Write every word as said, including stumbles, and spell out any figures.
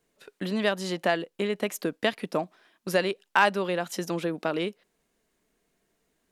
l'univers digital et les textes percutants, vous allez adorer l'artiste dont je vais vous parler.